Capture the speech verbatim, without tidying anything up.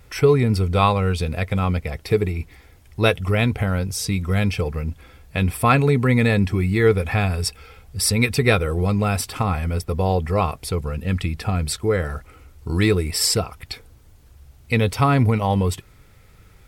trillions of dollars in economic activity, let grandparents see grandchildren, and finally bring an end to a year that has, sing it together one last time as the ball drops over an empty Times Square, really sucked. In a time when almost